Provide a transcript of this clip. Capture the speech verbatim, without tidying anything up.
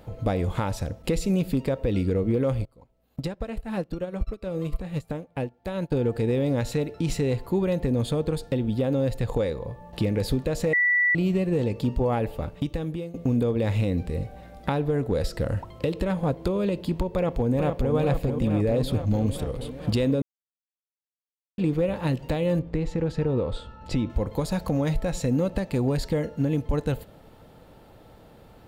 Biohazard. ¿Qué significa peligro biológico? Ya para estas alturas los protagonistas están al tanto de lo que deben hacer y se descubre entre nosotros el villano de este juego, quien resulta ser el líder del equipo Alpha y también un doble agente, Albert Wesker. Él trajo a todo el equipo para poner a prueba la efectividad de sus monstruos, yendo libera al Tyrant T cero cero dos. Sí, por cosas como esta se nota que Wesker no le importa el